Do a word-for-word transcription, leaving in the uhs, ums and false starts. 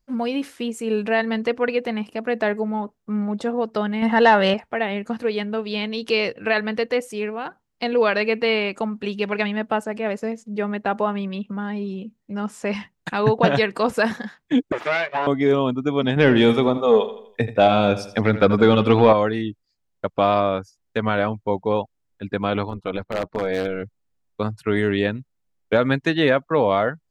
Muy difícil realmente porque tenés que apretar como muchos botones a la vez para ir construyendo bien y que realmente te sirva en lugar de que te complique, porque a mí me pasa que a veces yo me tapo a mí misma y no sé, hago cualquier cosa. Como que de momento te pones nervioso cuando estás enfrentándote con otro jugador y capaz te marea un poco el tema de los controles para poder construir bien. Realmente llegué a probar.